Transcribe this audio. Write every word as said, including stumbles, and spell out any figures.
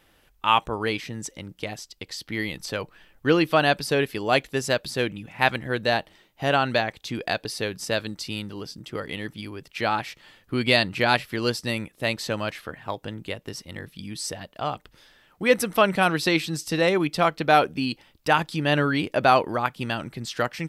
operations and guest experience. So really fun episode. If you liked this episode and you haven't heard that, head on back to episode seventeen to listen to our interview with Josh, who again, Josh, if you're listening, thanks so much for helping get this interview set up. We had some fun conversations today. We talked about the documentary about Rocky Mountain construction